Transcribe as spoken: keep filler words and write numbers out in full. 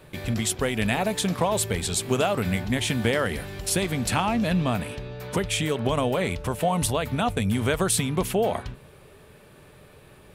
It can be sprayed in attics and crawl spaces without an ignition barrier, saving time and money. QuickShield one oh eight performs like nothing you've ever seen before.